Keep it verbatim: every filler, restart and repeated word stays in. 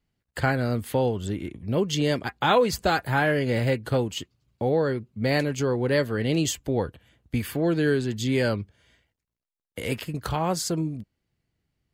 kind of unfolds. No G M. I always thought hiring a head coach or a manager or whatever in any sport before there is a G M, it can cause some